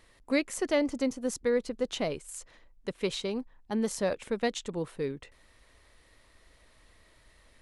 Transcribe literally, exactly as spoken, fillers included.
Griggs had entered into the spirit of the chase, the fishing and the search for vegetable food.